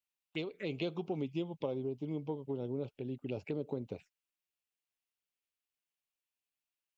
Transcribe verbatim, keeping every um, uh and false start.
¿Qué- ¿En qué ocupo mi tiempo para divertirme un poco con algunas películas? ¿Qué me cuentas?